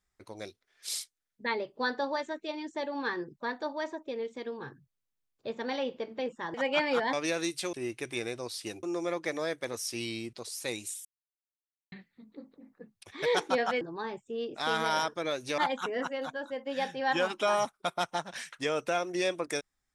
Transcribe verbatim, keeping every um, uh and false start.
con él. Dale, ¿cuántos huesos tiene un ser humano? ¿Cuántos huesos tiene el ser humano? Esa me la diste pensando. Pensé que me ibas. Había dicho sí, que tiene doscientos. Un número que no es, pero sí, doscientos seis. Yo pensé, vamos a decir, Ajá, sí, pero yo, vamos a decir doscientos siete y ya te iba a yo, romper. ta- yo también, porque